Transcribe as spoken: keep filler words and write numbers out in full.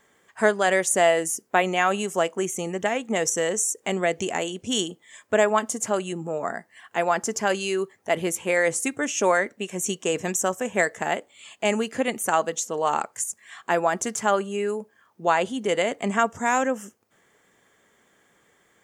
Her letter says, by now you've likely seen the diagnosis and read the I E P, but I want to tell you more. I want to tell you that his hair is super short because he gave himself a haircut and we couldn't salvage the locks. I want to tell you why he did it and how proud of